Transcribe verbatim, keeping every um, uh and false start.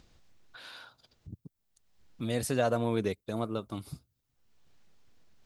मेरे से ज्यादा मूवी देखते हो मतलब तुम।